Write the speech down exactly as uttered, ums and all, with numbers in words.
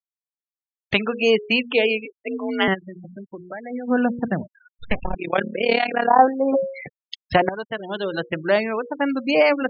tengo que decir que hay, tengo una sensación culpable yo con los terremotos. O sea, igual es agradable. O sea, no los terremotos, los temblores, me gusta cuando tiembla,